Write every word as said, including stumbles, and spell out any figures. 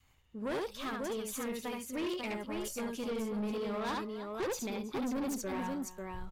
Wood County is served by three airports located in Mineola, Quitman, and Winnsboro.